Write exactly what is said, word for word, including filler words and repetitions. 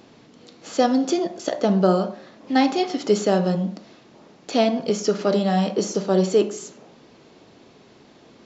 seventeen September nineteen fifty seven ten is to forty nine is to forty six